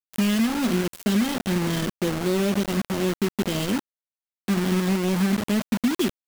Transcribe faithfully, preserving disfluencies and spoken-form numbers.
panel and the summit and the, the role that I'm told to today. Um, and I will hand it back to Judy.